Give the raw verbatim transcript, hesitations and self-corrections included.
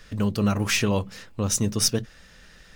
Jednou to narušilo vlastně to svět.